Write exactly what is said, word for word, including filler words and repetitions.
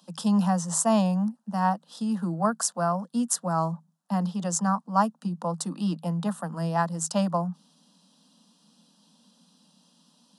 The king has a saying that he who works well eats well, and he does not like people to eat indifferently at his table.